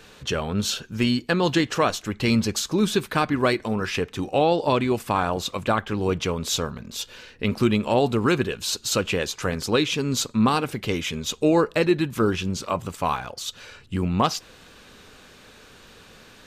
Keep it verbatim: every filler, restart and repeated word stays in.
Jones, the M L J Trust retains exclusive copyright ownership to all audio files of Doctor Lloyd Jones' sermons, including all derivatives such as translations, modifications, or edited versions of the files. You must